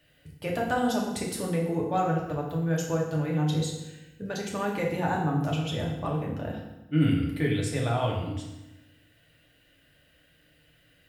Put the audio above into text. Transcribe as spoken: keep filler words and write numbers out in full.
Ketä tahansa, mutta sitten sun niinku valmennettavat on myös voittanut ihan siis, ymmärsikö mä oikein, ihan M M-tasoisia palkintoja? Mm, kyllä siellä on.